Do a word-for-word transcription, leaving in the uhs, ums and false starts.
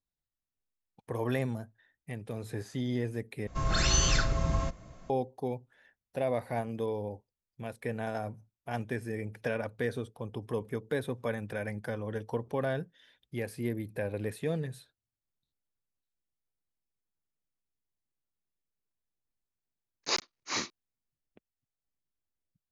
problema. Entonces sí es de que poco trabajando más que nada antes de entrar a pesos con tu propio peso para entrar en calor el corporal y así evitar lesiones.